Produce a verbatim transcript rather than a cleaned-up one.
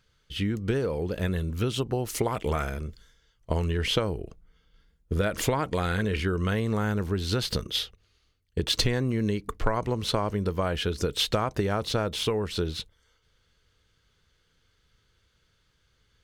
You build an invisible flot line on your soul. That flot line is your main line of resistance. It's ten unique problem-solving devices that stop the outside sources